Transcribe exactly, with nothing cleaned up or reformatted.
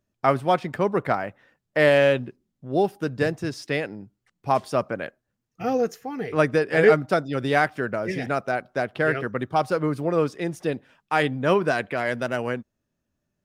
I was watching Cobra Kai, and Wolf the Dentist Stanton pops up in it. Oh, that's funny. Like that, and I'm talking, you know, the actor does. Yeah. He's not that that character, yep. but he pops up. It was one of those instant, I know that guy, and then I went,